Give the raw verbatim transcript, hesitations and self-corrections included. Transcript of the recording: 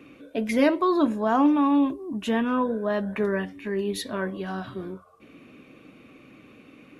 Examples of well-known general web directories are Yahoo!